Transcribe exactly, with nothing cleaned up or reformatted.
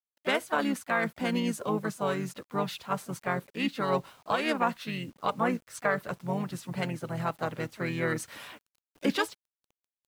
Best value scarf, pennies, oversized brush tassel scarf, eight euro. I have actually, uh, my scarf at the moment is from Pennies and I have that about three years. It just